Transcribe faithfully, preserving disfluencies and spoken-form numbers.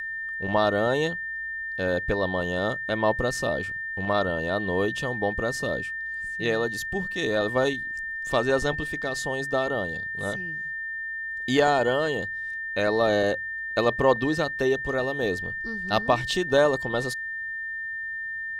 Uma aranha é, pela manhã é mau presságio. Uma aranha à noite é um bom presságio. Sim. E aí ela diz, por quê? Ela vai fazer as amplificações da aranha, né? Sim. E a aranha, ela, é, ela produz a teia por ela mesma. Uhum. A partir dela, começa a